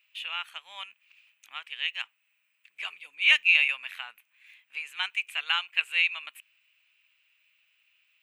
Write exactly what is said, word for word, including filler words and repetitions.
שואה האחרון, אמרתי, רגע, גם יומי יגיע יום אחד, והזמנתי צלם כזה עם המצלמה.